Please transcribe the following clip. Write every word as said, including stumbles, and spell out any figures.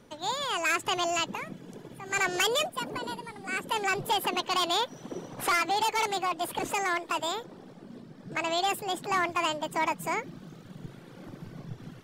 Last time వెళ్ళినట్టు. So మనం మన్యం చెప్పలేదు, మనం లాస్ట్ టైం లంచ్ చేసాం ఇక్కడనే. సో ఆ వీడియో కూడా మీకు డిస్క్రిప్షన్లో ఉంటుంది, మన వీడియోస్ లిస్ట్లో ఉంటుందండి, చూడొచ్చు.